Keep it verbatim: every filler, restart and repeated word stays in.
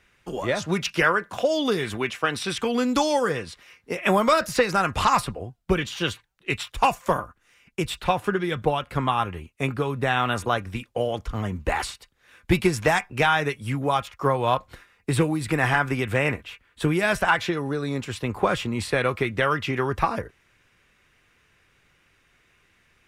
was, yeah. which Gerrit Cole is, which Francisco Lindor is. And what I'm about to say is not impossible, but it's just, it's tougher. It's tougher to be a bought commodity and go down as like the all-time best because that guy that you watched grow up is always going to have the advantage. So he asked actually a really interesting question. He said, okay, Derek Jeter retired.